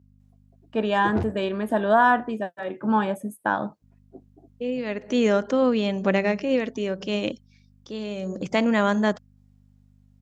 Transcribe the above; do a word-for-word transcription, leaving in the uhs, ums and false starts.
Quería antes de irme saludarte y saber cómo habías estado. Qué divertido, todo bien por acá, qué divertido que, que está en una banda.